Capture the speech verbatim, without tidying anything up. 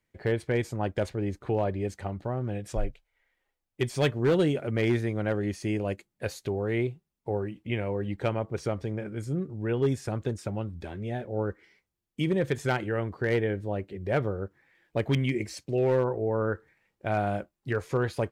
creative space, and like that's where these cool ideas come from. And it's like it's like really amazing whenever you see like a story, or you know, or you come up with something that isn't really something someone's done yet, or even if it's not your own creative like endeavor, like when you explore or uh your first like